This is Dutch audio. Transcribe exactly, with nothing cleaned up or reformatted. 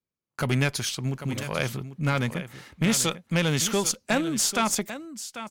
kabinet, dus dat moet, moet nog wel even nadenken. Minister Melanie Schultz en staatssecretaris